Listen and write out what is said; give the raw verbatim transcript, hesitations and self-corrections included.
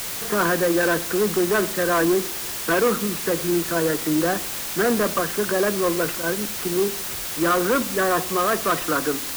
sahada yarattığı güzel şerait ve ruh müstekini sayesinde ben de başka kalem yoldaşlarım kimi yazıp yaratmaya başladım.